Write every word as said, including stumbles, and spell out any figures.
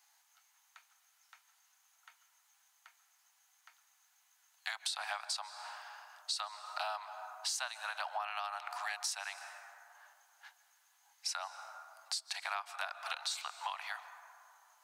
Oops, I have it some some um, setting that I don't want it on, on grid setting. So let's take it off of that, put it in slip mode here.